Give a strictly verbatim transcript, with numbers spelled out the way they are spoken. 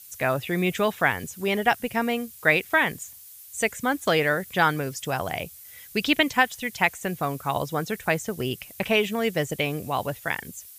go. Through mutual friends, we ended up becoming great friends. Six months later, John moves to L A. We keep in touch through texts and phone calls once or twice a week, occasionally visiting while with friends.